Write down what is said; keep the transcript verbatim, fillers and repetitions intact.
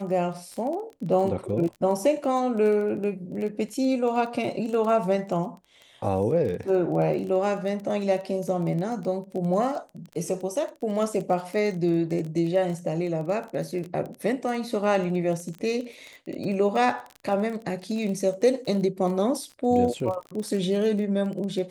garçon. Donc, euh, D'accord. dans cinq ans, le, le, le petit, il aura quinze il aura vingt ans. Ah ouais. Euh, ouais, il aura vingt ans, il a quinze ans maintenant. Donc, pour moi, et c'est pour ça que pour moi, c'est parfait de, d'être déjà installé là-bas parce qu'à vingt ans, il sera à l'université. Il aura quand même acquis une certaine indépendance Bien pour, sûr. pour se gérer lui-même où j'ai